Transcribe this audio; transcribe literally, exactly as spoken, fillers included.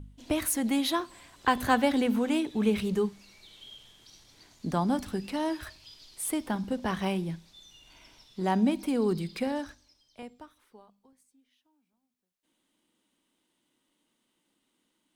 perce déjà à travers les volets ou les rideaux. Dans notre cœur, c'est un peu pareil. La météo du cœur est parfois aussi changeante.